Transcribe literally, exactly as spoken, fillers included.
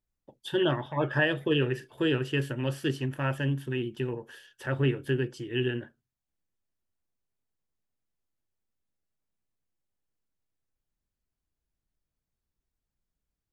春暖花开会有会有些什么事情发生，所以就才会有这个节日呢？